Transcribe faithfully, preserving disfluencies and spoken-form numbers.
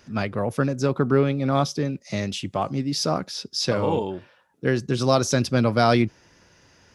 my girlfriend at Zilker Brewing in Austin, and she bought me these socks. So oh. there's there's a lot of sentimental value.